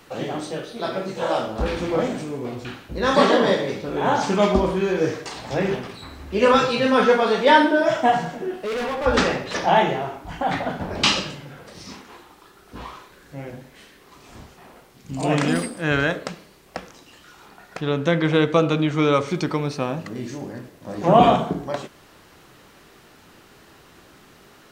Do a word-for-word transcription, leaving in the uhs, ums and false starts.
La partita là. Il n'a pas jamais vu. C'est pas pour refuser. Il ne mange pas de viande et il ne mange pas de viande. Ah, ya. Eh ouais. Il y a longtemps que je n'avais pas entendu jouer de la flûte comme ça. Hein. Il joue, hein. Oh.